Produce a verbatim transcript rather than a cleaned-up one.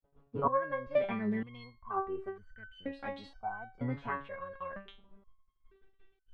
The ornamented and illuminated poppies of the scriptures are described in the chapter on art.